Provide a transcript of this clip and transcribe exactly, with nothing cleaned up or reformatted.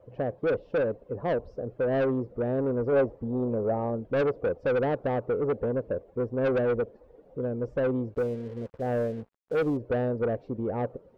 the track, yes, sure, it, it helps, and Ferrari's branding has always been around motorsport, so without doubt there is a benefit. There's no way that, you know, Mercedes-Benz, McLaren, all these brands would actually be out